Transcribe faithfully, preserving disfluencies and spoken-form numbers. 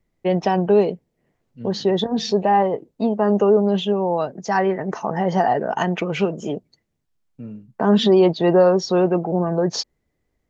边站队。我嗯学生时代一般都用的是我家里人淘汰下来的安卓手机，嗯当时也觉得所有的功能都齐，